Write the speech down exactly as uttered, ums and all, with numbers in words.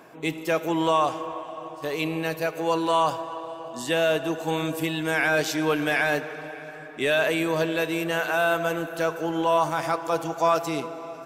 اتقوا الله، فإن تقوى الله زادكم في المعاش والمعاد. يا أيها الذين آمنوا اتقوا الله حق تقاته